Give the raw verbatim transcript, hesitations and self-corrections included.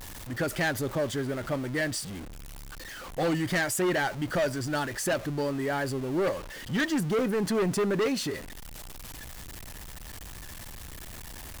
because cancel culture is going to come against you. Oh, you can't say that because it's not acceptable in the eyes of the world. You just gave into intimidation.